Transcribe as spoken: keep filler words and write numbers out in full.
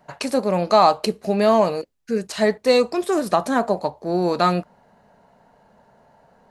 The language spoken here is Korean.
약해서 그런가 이렇게 보면 그 잘 때 꿈속에서 나타날 것 같고 난